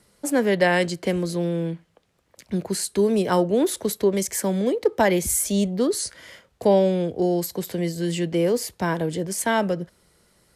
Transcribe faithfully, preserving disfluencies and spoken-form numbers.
Nós, na verdade, temos um, um costume, alguns costumes que são muito parecidos com os costumes dos judeus para o dia do sábado.